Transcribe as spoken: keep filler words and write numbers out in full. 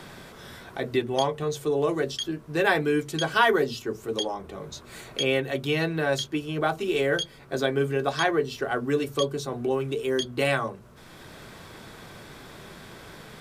I did long tones for the low register. Then I moved to the high register for the long tones. And again, uh, speaking about the air, as I move into the high register, I really focus on blowing the air down.